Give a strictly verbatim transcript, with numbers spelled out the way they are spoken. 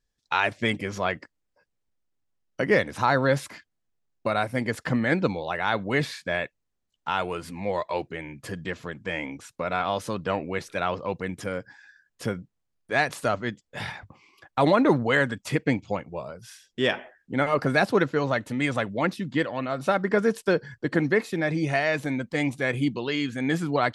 I think is like, again, it's high risk, but I think it's commendable. Like, I wish that I was more open to different things, but I also don't wish that I was open to, to that stuff. It, I wonder where the tipping point was. Yeah. You know, because that's what it feels like to me. Is like once you get on the other side, because it's the the conviction that he has and the things that he believes. And this is what I